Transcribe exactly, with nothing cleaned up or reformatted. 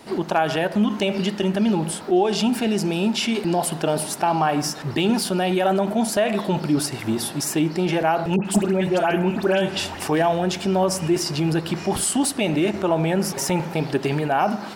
o trajeto no tempo de trinta minutos. Hoje, infelizmente, nosso trânsito está mais denso, né, e ela não consegue cumprir o serviço. Isso aí tem gerado um suprimento de horário muito grande. Foi aonde que nós decidimos aqui por suspender, pelo menos sem tempo determinado,